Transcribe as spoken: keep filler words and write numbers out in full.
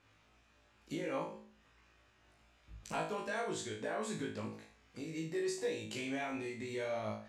You know, I thought that was good. That was a good dunk. He, he did his thing. He came out in the, the uh,